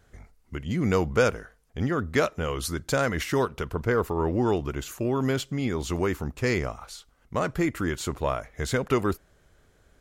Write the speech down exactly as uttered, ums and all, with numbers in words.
But you know better, and your gut knows that time is short to prepare for a world that is four missed meals away from chaos. My Patriot Supply has helped over